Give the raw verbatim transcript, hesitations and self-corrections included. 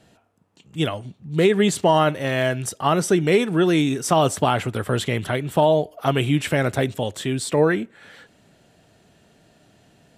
you know, made Respawn and honestly made really solid splash with their first game, Titanfall. I'm a huge fan of Titanfall two's story.